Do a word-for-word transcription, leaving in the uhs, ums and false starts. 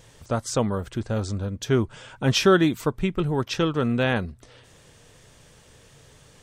that summer of two thousand two. And surely for people who were children then,